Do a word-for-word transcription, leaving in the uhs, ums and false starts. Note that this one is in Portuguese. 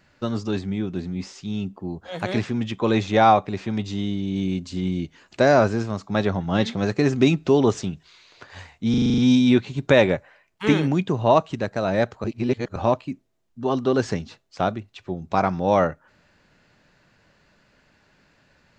anos dois mil, dois mil e cinco, aquele Uhum. filme de colegial, aquele filme de, de até às vezes umas comédia romântica, mas aqueles bem tolo assim. E, o que que pega? Tem Hum. muito rock daquela época, aquele rock do adolescente, sabe? Tipo um Paramore,